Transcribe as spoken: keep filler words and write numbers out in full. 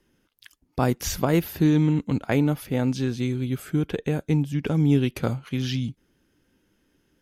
Bei zwei Filmen und einer Fernsehserie führte er in Südamerika Regie.